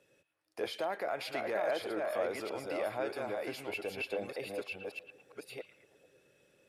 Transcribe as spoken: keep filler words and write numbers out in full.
Der starke Anstieg der Erdölpreise und die Erhaltung der Fischbestände stellen echte